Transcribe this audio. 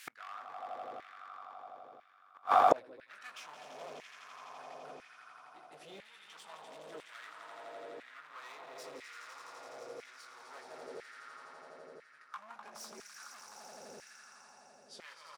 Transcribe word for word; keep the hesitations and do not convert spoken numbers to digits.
God. Like, like, if you just want to live your life one way, this is right. I'm not going to see it. So,